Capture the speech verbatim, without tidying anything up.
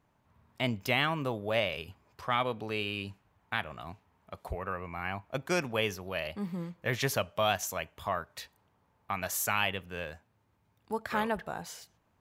And down the way, probably, I don't know, a quarter of a mile, a good ways away, mm-hmm. there's just a bus like parked on the side of the What kind road. of bus?